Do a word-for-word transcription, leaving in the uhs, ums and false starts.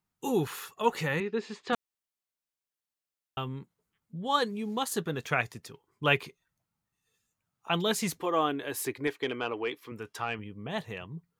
Oof. Okay, this is tough. Um, one, you must have been attracted to him. Like, unless he's put on a significant amount of weight from the time you met him.